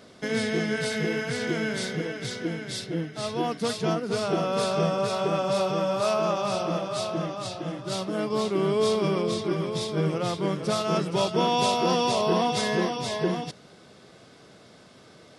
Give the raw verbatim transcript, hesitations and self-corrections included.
هوا تو کردم دم غروب مهربون تر از بابا